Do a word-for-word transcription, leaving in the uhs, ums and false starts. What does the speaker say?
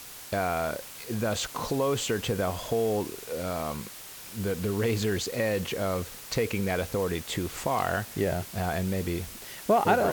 uh, thus closer to the whole, um, the, the razor's edge of taking that authority too far. Yeah. Uh, and maybe... Well, I don't.